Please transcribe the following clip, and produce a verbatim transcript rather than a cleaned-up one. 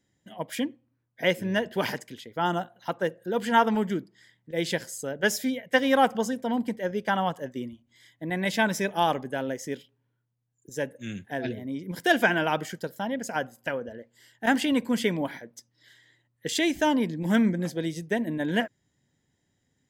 اوبشن بحيث انه توحد كل شيء. فانا حطيت الاوبشن هذا موجود لاي شخص، بس في تغييرات بسيطه ممكن تاذيك انا ما تاذيني، ان النيشان يصير ار بدل لا يصير زد ال، يعني مختلفه عن العاب الشوتر الثانيه بس عادي تتعود عليه. اهم شيء انه يكون شيء موحد. الشيء الثاني المهم بالنسبه لي جدا ان اللعبه